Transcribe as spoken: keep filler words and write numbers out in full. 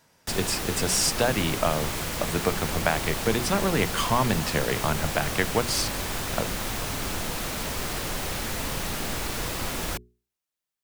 It's, it's a study of, of the book of Habakkuk, but it's not really a commentary on Habakkuk. What's... Uh,